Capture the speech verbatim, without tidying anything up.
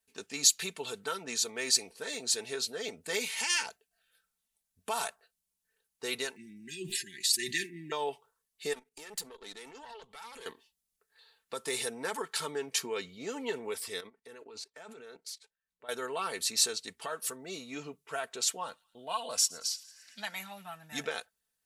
that these people had done these amazing things in his name. They had, but they didn't know Christ. They didn't know him intimately. They knew all about him, but they had never come into a union with him, and it was evidenced by their lives. He says, depart from me, you who practice what? Lawlessness. Let me hold on a minute. You bet.